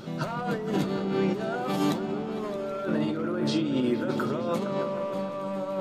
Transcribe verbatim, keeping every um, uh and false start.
Hallelujah, when you go to a G, the cross.